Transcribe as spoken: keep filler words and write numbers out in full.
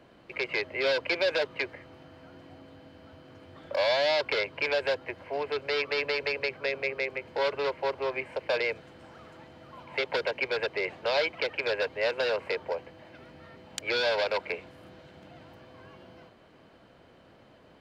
Kicsit. Jó, kivezetjük. Oké, okay, kivezettük, húzod, még, még, még, még, még, még, még, még, még, forduló, forduló visszafelém. Szép volt a kivezetés. Na, így kell kivezetni, ez nagyon szép volt. Jól van, oké. Okay.